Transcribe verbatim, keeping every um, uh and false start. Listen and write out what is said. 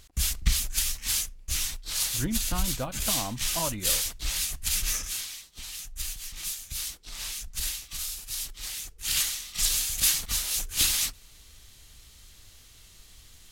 Dreamstime dot com audio.